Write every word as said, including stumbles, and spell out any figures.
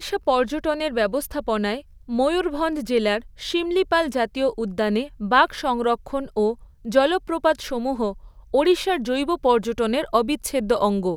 সা পর্যটনের ব্যবস্থাপনায় ময়ূরভঞ্জ জেলার সিমলিপাল জাতীয় উদ্যানে বাঘ সংরক্ষণ ও জলপ্রপাতসমূহ ওড়িশার জৈব পর্যটনের অবিচ্ছেদ্য অঙ্গ।